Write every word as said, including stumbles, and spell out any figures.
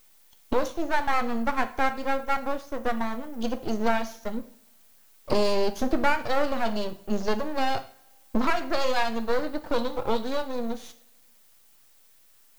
Boş bir zamanında, hatta birazdan boşsa zamanın gidip izlersin. Ee, çünkü ben öyle hani izledim ve vay be yani böyle bir konum oluyor muymuş